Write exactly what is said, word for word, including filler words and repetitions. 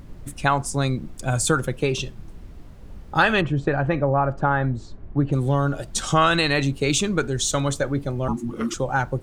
counseling uh, certification. I'm interested. I think a lot of times we can learn a ton in education, but there's so much that we can learn from actual application.